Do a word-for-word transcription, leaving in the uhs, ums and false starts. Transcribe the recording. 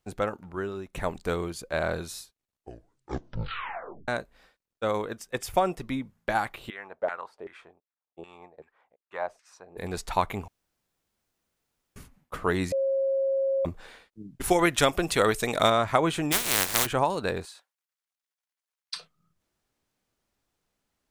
but I don't really count those as that. So it's it's fun to be back here in the battle station and, and guests and, and just talking crazy. Um, before we jump into everything, uh, how was your New Year? How was your holidays?